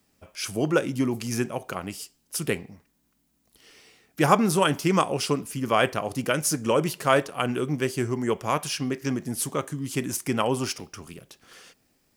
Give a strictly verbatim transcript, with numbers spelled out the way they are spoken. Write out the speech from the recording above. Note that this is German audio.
Schwurbler-Ideologie sind auch gar nicht zu denken. Wir haben so ein Thema auch schon viel weiter. Auch die ganze Gläubigkeit an irgendwelche homöopathischen Mittel mit den Zuckerkügelchen ist genauso strukturiert.